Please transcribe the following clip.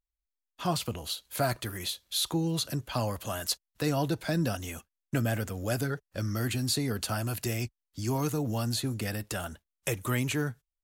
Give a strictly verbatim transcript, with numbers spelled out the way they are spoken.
Hospitals, factories, schools, and power plants, they all depend on you. No matter the weather, emergency, or time of day, you're the ones who get it done. At Grainger,